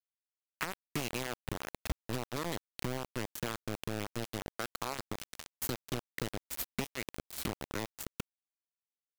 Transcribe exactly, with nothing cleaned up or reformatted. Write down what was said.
At the airport, the woman threw herself into a video recalling such an experience with Leslie.